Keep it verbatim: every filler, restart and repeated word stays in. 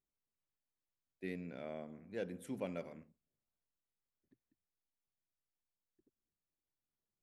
den, ähm, ja, den Zuwanderern.